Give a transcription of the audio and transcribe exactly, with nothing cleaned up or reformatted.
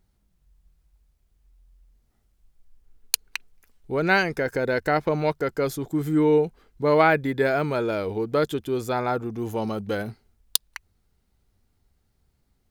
Wona ŋkeke ɖeka ƒe mɔkeke sukuviwo be woaɖi ɖe eme le hodoetsotso zã la ɖuɖu vɔ megbe.